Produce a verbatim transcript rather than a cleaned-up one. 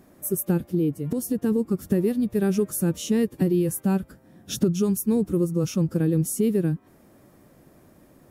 Со Старк-леди. После того, как в таверне Пирожок сообщает Ария Старк, что Джон Сноу провозглашен королем Севера,